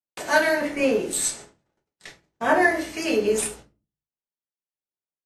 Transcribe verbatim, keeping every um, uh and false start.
Unearned fees. Unearned fees